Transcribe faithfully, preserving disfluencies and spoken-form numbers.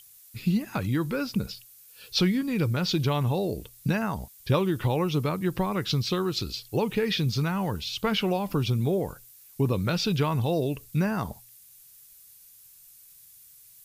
Yeah, your business. So you need a message on hold. Now, tell your callers about your products and services, locations and hours, special offers, and more with a message on hold now.